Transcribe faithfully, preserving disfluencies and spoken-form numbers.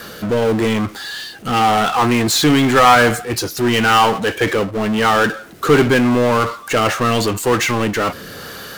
ball game. Uh, on the ensuing drive, it's a three and out. They pick up one yard. Could have been more. Josh Reynolds unfortunately dropped